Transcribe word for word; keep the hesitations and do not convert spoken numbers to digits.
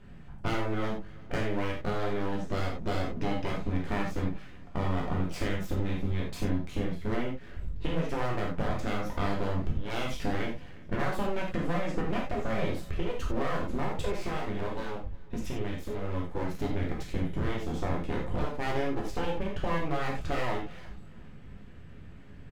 I don't know. Anyway, all I know is that that did definitely cost him uh, on a chance of making it to Q three. He was joined by Bottas, Albon, Piastri, and also Nick DeVries, but Nick DeVries, P twelve, not too shabby, although his teammate Tsunoda, of course, did make it to Q three, so Salvatierra qualified in, but still P twelve, ninth time.